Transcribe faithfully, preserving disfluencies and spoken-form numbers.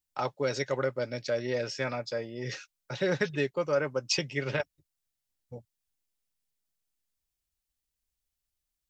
आपको ऐसे कपड़े पहनने चाहिए, ऐसे आना चाहिए। अरे देखो तो, अरे बच्चे गिर रहे हैं।